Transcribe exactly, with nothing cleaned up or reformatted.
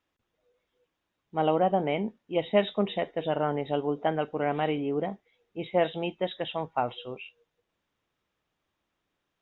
Malauradament, hi ha certs conceptes erronis al voltant del programari lliure i certs mites que són falsos.